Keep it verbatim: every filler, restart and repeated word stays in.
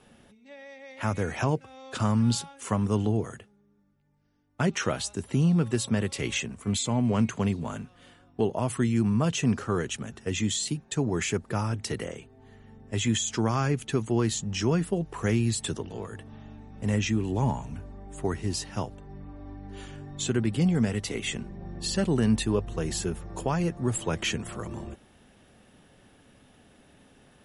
how their help comes from the Lord. I trust the theme of this meditation from Psalm one twenty-one will offer you much encouragement as you seek to worship God today, as you strive to voice joyful praise to the Lord, and as you long for His help. So to begin your meditation, settle into a place of quiet reflection for a moment.